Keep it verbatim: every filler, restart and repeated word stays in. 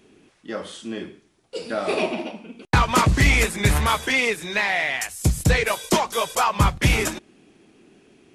Yo, Snoop Dogg. Out my business, my business. Stay the fuck up out my business.